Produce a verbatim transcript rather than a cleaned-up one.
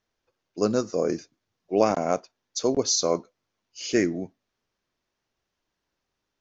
Blynyddoedd, gwlad, tywysog, lliw.